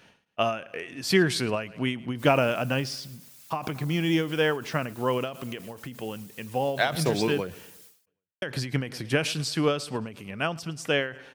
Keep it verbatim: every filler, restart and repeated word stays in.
uh, seriously, like we we've got a, a nice hopping community over there. We're trying to grow it up and get more people in, involved. Absolutely. Because you can make suggestions to us. We're making announcements there.